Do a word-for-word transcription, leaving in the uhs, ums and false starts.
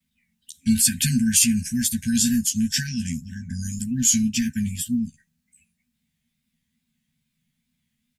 In September, she enforced the president's neutrality order during the Russo-Japanese War.